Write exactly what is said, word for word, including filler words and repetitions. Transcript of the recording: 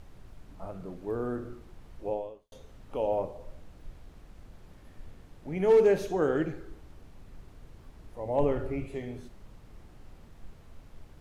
And the Word was God. We know this word from other teachings